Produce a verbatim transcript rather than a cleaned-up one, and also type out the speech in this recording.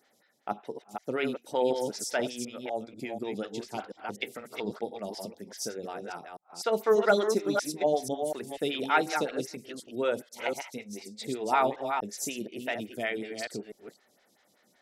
I put three posts the same on Google that just had a different colour button or something silly like that. So for a relatively small monthly fee, I certainly think it's worth testing this tool out and seeing if any variants could work.